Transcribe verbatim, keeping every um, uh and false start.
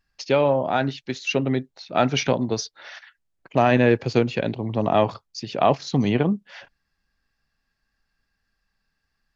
Ja, eigentlich bist du schon damit einverstanden, dass kleine persönliche Änderungen dann auch sich aufsummieren.